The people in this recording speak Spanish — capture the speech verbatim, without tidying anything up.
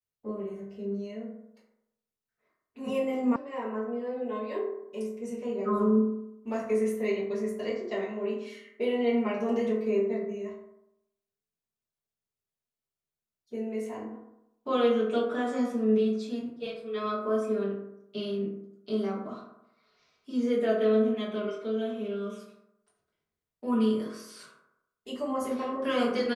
Por eso, qué miedo. Y en el mar me da más miedo de un avión es que se caiga encima. Más que se estrelle, pues se estrelle, ya me morí. Pero en el mar donde yo quedé perdida, ¿quién me salva? Por eso toca hacerse un ditching, que es una evacuación en el agua. Y se trata de mantener a todos los pasajeros unidos. ¿Y cómo hacen para Pero mantener? intenta